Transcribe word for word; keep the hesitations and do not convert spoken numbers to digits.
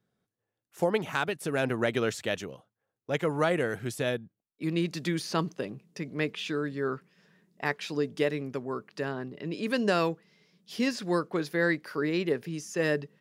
Forming habits around a regular schedule. Like a writer who said, you need to do something to make sure you're actually getting the work done. And even though his work was very creative, he said,